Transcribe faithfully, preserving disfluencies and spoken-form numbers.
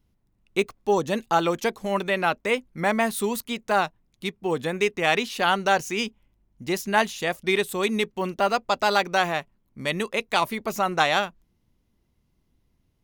ਇੱਕ ਭੋਜਨ ਆਲੋਚਕ ਹੋਣ ਦੇ ਨਾਤੇ, ਮੈਂ ਮਹਿਸੂਸ ਕੀਤਾ ਕਿ ਭੋਜਨ ਦੀ ਤਿਆਰੀ ਸ਼ਾਨਦਾਰ ਸੀ, ਜਿਸ ਨਾਲ ਸ਼ੈੱਫ ਦੀ ਰਸੋਈ ਨਿਪੁੰਨਤਾ ਦਾ ਪਤਾ ਲੱਗਦਾ ਹੈ। ਮੈਨੂੰ ਇਹ ਕਾਫ਼ੀ ਪਸੰਦ ਆਇਆ।